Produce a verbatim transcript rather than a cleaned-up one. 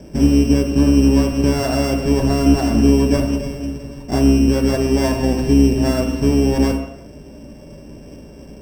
وساعاتها معدودة أنزل الله فيها سورة